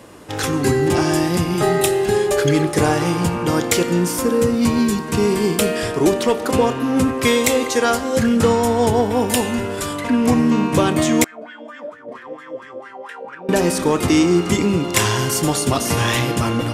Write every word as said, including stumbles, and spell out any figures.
ខ្លួនឯងគ្មានក្រែងដល់ចិត្តស្រីទេព្រោះធ្លាប់ក្បត់គេច្រើនដងមុនបានជួបដែលស្គាល់ទីពីងថាស្មោះស្ម័គ្រស្នេហ៍បាន